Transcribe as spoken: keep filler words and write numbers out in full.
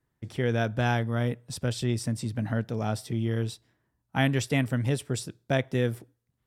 secure that bag, right? Especially since he's been hurt the last two years. I understand from his perspective